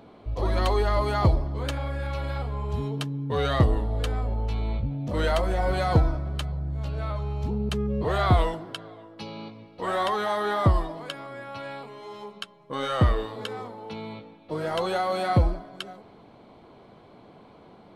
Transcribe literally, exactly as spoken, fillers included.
Oh yeah, oh yeah, oh yeah, oh yeah, oh yeah, oh yeah, oh yeah, oh yeah, oh yeah, oh yeah, oh yeah, oh yeah, oh yeah, oh yeah, oh yeah.